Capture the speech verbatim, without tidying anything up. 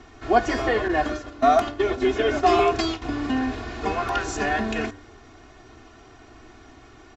What's your favorite episode? Uh, dude, is there some... One more second.